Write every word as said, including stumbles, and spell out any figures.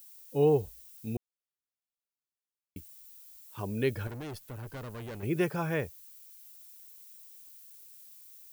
ओह! मु हमने घर में इस तरह का रवैया नहीं देखा है।